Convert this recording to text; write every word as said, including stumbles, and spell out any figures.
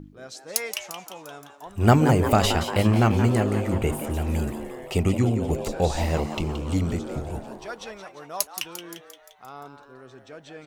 Namna ipasha enna menya lo yude flamini kendo yuwuoth ohero timo limbe kuro.